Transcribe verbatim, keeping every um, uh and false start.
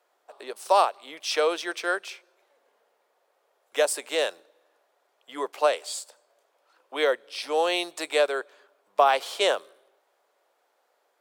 thought, you chose your church? Guess again, you were placed. We are joined together by him.